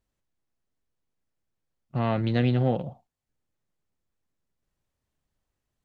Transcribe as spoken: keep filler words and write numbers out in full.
ああ、南の方。